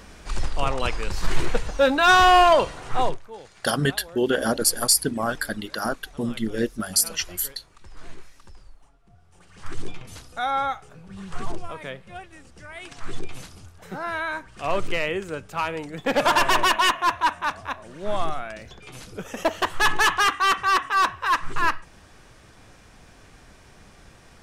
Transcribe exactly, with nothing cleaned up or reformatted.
Oh, I don't like this. No! Oh, cool. Damit wurde er das erste Mal Kandidat um die Weltmeisterschaft. Uh, okay. Okay, this is a timing. uh, why?